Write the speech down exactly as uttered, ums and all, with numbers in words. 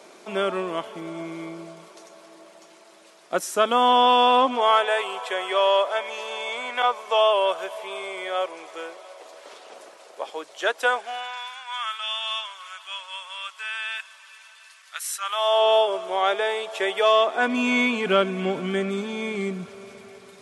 الرحیم. السلام علیک یا امین الله فی ارضه و حجته علی عباده. السلام علیک یا امیر المؤمنین